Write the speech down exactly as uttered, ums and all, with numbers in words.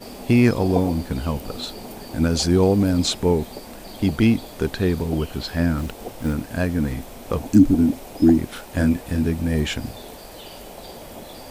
He alone can help us. And as the old man spoke, he beat the table with his hand in an agony of impotent grief and indignation.